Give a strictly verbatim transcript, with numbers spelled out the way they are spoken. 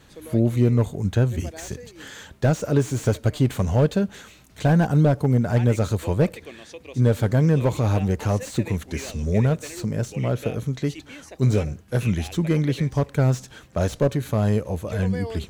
wo wir noch unterwegs sind. Das alles ist das Paket von heute. Kleine Anmerkung in eigener Sache vorweg. In der vergangenen Woche haben wir Karls Zukunft des Monats zum ersten Mal veröffentlicht, unseren öffentlich zugänglichen Podcast bei Spotify, auf allen üblichen